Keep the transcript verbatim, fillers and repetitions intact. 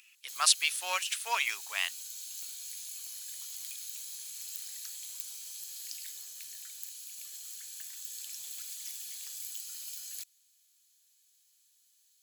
It must be forged for you, Gwen.